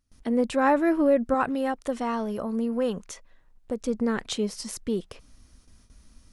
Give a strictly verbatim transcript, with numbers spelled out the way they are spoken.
and the driver who had brought me up the valley only winked, but did not choose to speak.